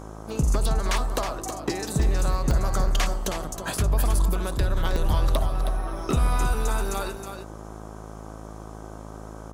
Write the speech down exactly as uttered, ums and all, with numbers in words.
مازال معطل يرزيني راه كاع ما كنتقدر حسابها في راسك قبل ما دير معايا الغلطة. لا لا لا